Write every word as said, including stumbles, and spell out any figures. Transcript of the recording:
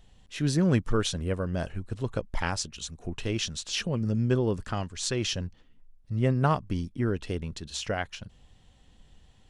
She was the only person he ever met who could look up passages and quotations to show him in the middle of the conversation and yet not be irritating to distraction.